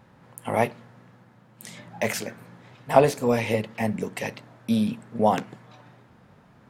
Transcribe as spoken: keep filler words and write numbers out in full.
All right, excellent. Now let's go ahead and look at E one.